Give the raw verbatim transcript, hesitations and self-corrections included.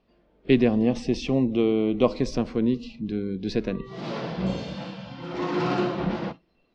et dernière session de, d'orchestre symphonique de, de cette année.